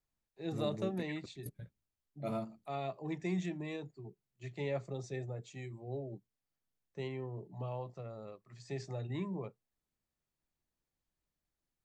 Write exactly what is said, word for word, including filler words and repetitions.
No, no livro. Exatamente. Aham. A, o entendimento de quem é francês nativo ou tem um- uma alta proficiência na língua